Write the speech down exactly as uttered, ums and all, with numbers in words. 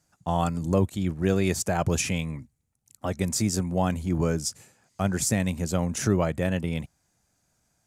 on Loki really establishing, like in season one, he was understanding his own true identity, and